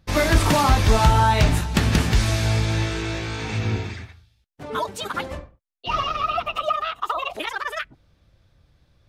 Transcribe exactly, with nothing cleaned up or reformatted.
First Quad Drive.